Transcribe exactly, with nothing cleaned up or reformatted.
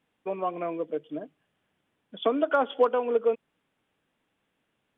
Loan வாங்கினவங்க பிரச்சனை. சொந்த காசு போட்டவங்களுக்கு வந்து